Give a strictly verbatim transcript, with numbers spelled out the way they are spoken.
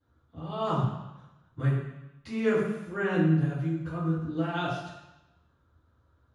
Ah, my dear friend, have you come at last?